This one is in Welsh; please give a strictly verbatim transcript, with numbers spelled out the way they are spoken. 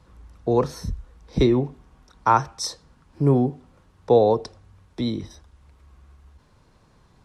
wrth, hyw, at, nhw, bod, bydd.